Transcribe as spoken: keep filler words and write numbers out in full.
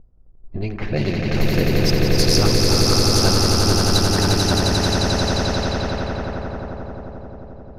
In den Quellen kommt der letzte Zusammenhang.